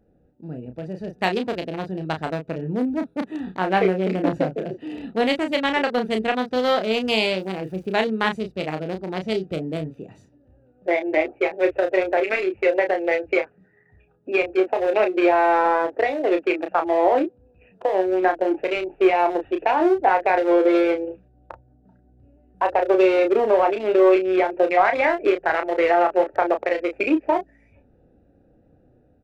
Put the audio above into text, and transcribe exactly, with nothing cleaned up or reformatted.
Muy bien, pues eso está bien porque tenemos un embajador por el mundo hablando bien de nosotros. Bueno, esta semana lo concentramos todo en eh, bueno, el festival más esperado, ¿no? Como es el Tendencias. Tendencias, nuestra treinta y una edición de Tendencias. Y empieza, bueno, el día tres, el que empezamos hoy, con una conferencia musical a cargo de a cargo de Bruno Galindo y Antonio Arias, y estará moderada por Carlos Pérez de Ciriza.